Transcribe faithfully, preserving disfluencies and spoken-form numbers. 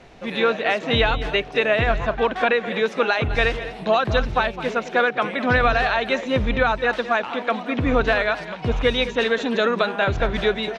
Videos ऐसे ही आप देखते रहे और सपोर्ट करें, वीडियोस को लाइक करें। बहुत जल्द फाइव के सब्सक्राइबर कंप्लीट होने वाला है। आई गेस ये वीडियो आते आते फाइव के कंप्लीट भी हो जाएगा, तो उसके लिए एक सेलिब्रेशन जरूर बनता है, उसका वीडियो भी